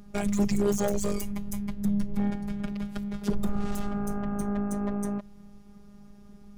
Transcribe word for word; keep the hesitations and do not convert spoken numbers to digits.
Back with your Volvo.